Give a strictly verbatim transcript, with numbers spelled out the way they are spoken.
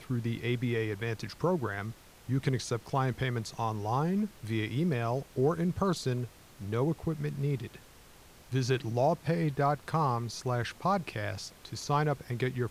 through the A B A Advantage program, you can accept client payments online, via email, or in person, no equipment needed. Visit lawpay dot com slash podcast to sign up and get your